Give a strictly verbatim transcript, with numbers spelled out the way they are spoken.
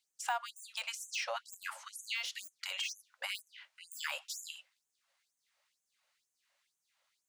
سوای انگلیس شد یا فوزیش تبدیل شد به نایکی.